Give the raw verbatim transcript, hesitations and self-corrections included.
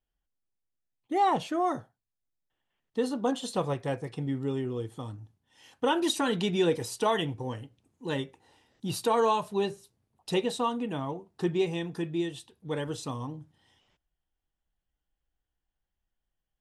Yeah, sure. There's a bunch of stuff like that that can be really, really fun. But I'm just trying to give you like a starting point. Like you start off with take a song you know, could be a hymn, could be a just whatever song.